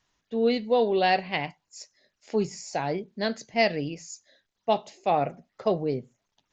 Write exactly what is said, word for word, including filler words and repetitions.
dwy fowler het, phwysau, nantperis, bodffordd, cywydd.